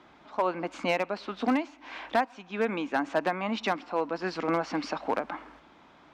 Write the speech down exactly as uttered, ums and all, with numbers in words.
მხოლოდ მეცნიერებას უძღვნის, რაც იგივე მიზანს ადამიანის ჯანმრთელობაზე ზრუნვას ემსახურება.